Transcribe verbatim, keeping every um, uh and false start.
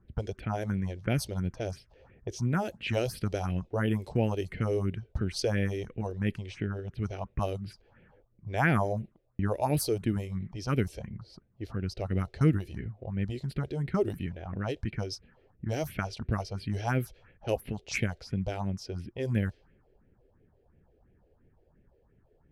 spent the time and the investment in the test, it's not just about writing quality code per se or making sure it's without bugs. Now you're also doing these other things. You've heard us talk about code review. Well, maybe you can start doing code review now, right? Because you have faster process, you have helpful checks and balances in there.